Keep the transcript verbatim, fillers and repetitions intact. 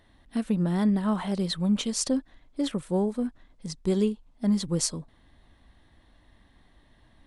Every man now had his Winchester, his revolver, his billy, and his whistle.